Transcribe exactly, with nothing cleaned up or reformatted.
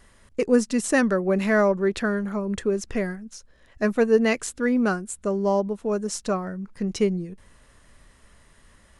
It was December when Harold returned home to his parents, and for the next three months the lull before the storm continued.